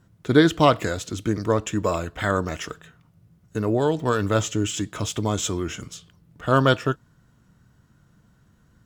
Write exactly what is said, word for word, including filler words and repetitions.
Today's podcast is being brought to you by Parametric. In a world where investors seek customized solutions, Parametric